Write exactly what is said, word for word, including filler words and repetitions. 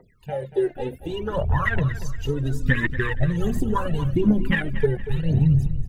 character a female artist drew this character, and he also wanted a female character adding into